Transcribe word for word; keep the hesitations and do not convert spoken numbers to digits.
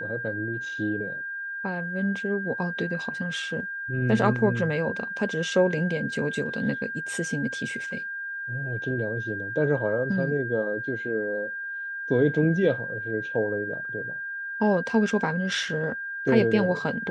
我还百分之七呢。百分之五，哦，对对，好像是，但是 Upwork 是嗯嗯没有的，它只是收零点九九的那个一次性的提取费。嗯，哦，真良心呢。但是好像他嗯，那个就是作为中介，好像是抽了一点儿，对吧？哦，他会收百分之十，他也对对对，变过很多。